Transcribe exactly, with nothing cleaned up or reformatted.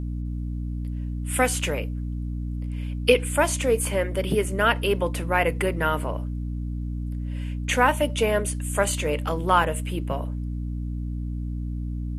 Frustrate. It frustrates him that he is not able to write a good novel. Traffic jams frustrate a lot of people.